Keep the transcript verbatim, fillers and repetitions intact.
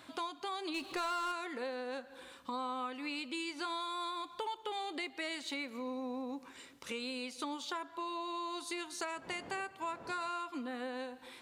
tonton Nicole, en lui disant « Tonton, dépêchez-vous », prit son chapeau sur sa tête à trois cornes